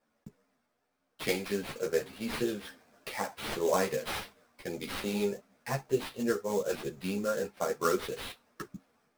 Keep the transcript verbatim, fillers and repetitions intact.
Changes of adhesive capsulitis can be seen at this interval as edema and fibrosis.